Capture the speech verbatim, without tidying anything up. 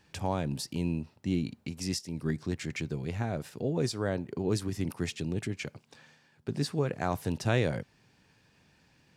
times in the existing Greek literature that we have, always around, always within Christian literature. But this word althenteo,